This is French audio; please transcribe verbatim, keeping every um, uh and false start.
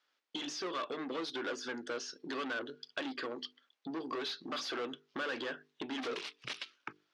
Il sort à Hombros de Las Ventas, Grenade, Alicante, Burgos, Barcelone, Malaga et Bilbao.